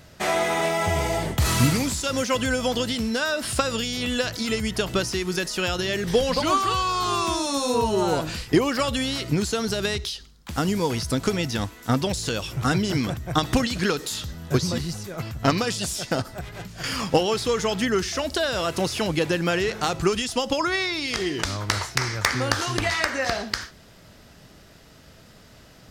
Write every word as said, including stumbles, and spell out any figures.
Nous sommes aujourd'hui le vendredi neuf avril, il est huit heures passées, vous êtes sur R D L, bonjour, bonjour. Et aujourd'hui, nous sommes avec un humoriste, un comédien, un danseur, un mime, un polyglotte aussi, un magicien. un magicien. On reçoit aujourd'hui le chanteur, attention Gad Elmaleh, applaudissements pour lui. Alors, merci, merci. Bonjour Gad.